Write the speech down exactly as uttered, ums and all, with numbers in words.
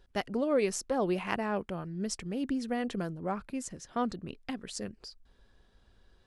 That glorious spell we had out on Mister Maybe's ranch among the Rockies has haunted me ever since.